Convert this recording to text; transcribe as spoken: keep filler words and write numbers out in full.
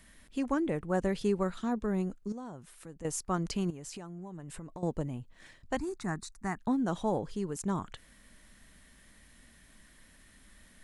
He wondered whether he were harboring love for this spontaneous young woman from Albany, but he judged that on the whole he was not.